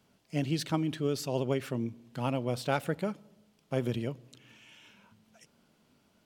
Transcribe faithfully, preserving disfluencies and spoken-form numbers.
and he's coming to us all the way from Ghana, West Africa, by video.